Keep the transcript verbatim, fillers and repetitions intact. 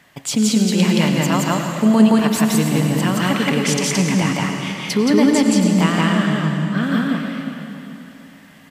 아침 준비하면서 부모님 밥상 들으면서 하루를 시작합니다. 좋은 아침입니다.